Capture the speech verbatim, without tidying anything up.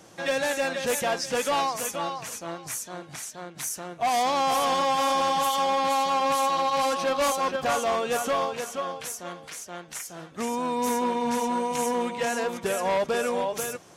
دل دل شکستگان عاشق و مبتلای تو رو گرفته آبرو